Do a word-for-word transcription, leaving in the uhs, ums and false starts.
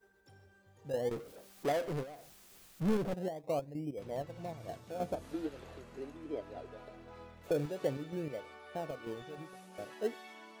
เลยแล้วเห็นว่ายิ่งทรัพยากรมันเหลือน้อยมากๆอ่ะเพราะว่าซอมบี้มันคือพื้นที่เสี่ยงใหญ่คนก็จะไม่ยิ่งเนี่ยฆ่ากันเองเพื่อที่จะเอ้ย